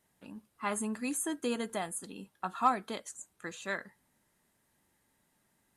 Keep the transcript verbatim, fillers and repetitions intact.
has increased the data density of hard disks, for sure.